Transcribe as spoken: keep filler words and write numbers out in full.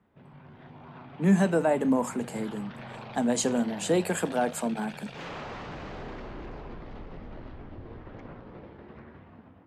Nu hebben wij de mogelijkheden en wij zullen er zeker gebruik van maken.